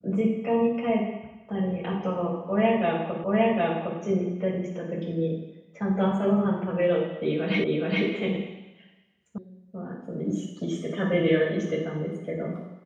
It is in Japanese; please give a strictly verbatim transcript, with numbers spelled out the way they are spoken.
実家に帰ったり、あと親がこ親がこっちに来たりした時に、ちゃんと朝ごはん食べろって言われ言われて、そまあ、その意識して食べるようにしてたんですけど。